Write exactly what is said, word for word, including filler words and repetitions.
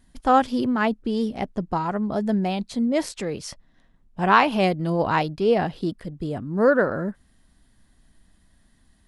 I thought he might be at the bottom of the mansion mysteries, but I had no idea he could be a murderer.